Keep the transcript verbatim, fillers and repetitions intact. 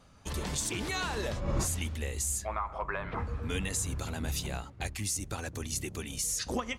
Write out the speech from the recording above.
Génial! Sleepless. On a un problème. Menacé par la mafia, accusé par la police des polices. Je croyais